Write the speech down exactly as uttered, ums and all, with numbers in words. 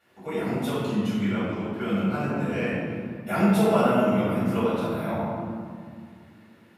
그 양적 긴축이라고 표현을 하는데 양적 완화는 우리가 많이 들어봤잖아요.